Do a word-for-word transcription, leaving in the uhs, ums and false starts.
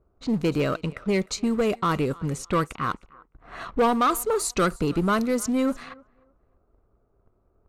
video and clear two-way audio from the Stork app. While Massimo's Stork baby monitors knew